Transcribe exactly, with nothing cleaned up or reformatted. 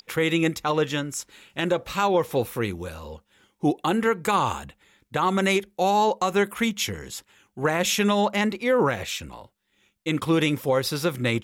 trading intelligence, and a powerful free will, who under God dominate all other creatures, rational and irrational, including forces of nature